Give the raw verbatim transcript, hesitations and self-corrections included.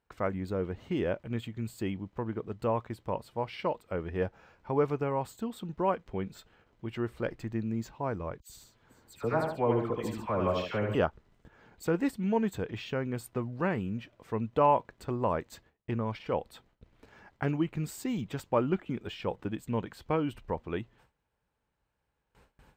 values over here, and as you can see we've probably got the darkest parts of our shot over here. However, there are still some bright points which are reflected in these highlights. So that's why we've got these highlights showing here. So this monitor is showing us the range from dark to light in our shot. And we can see just by looking at the shot that it's not exposed properly.